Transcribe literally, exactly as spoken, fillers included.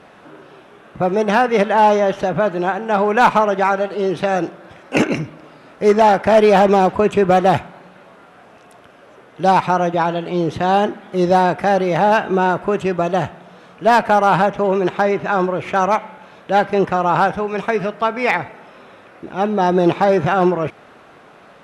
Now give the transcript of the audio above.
فمن هذه الآية استفدنا أنه لا حرج على الإنسان إذا كره ما كتب له، لا حرج على الإنسان إذا كره ما كتب له، لا كراهته من حيث أمر الشرع، لكن كراهته من حيث الطبيعة. أما من حيث أمر